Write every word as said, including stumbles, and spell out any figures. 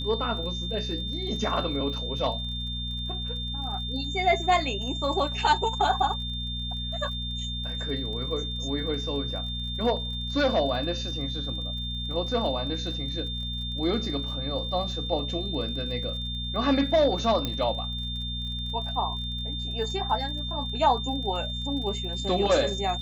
多大公司，但是一家都没有投上。啊，你现在是在领英搜搜看吗？哎，可以，我一会儿我一会儿搜一下。然后最好玩的事情是什么呢？然后最好玩的事情是，我有几个朋友当时报中文的那个，然后还没报上，你知道吧？我靠，有些好像是他们不要中国中国学生，对，这样。